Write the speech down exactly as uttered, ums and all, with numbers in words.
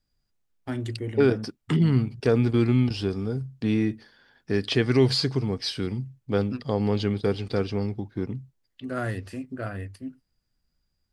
Hangi bölümden? Evet, kendi bölümüm üzerine bir e, çeviri ofisi kurmak istiyorum. Ben Hı, Almanca mütercim tercümanlık okuyorum. gayet iyi, gayet iyi.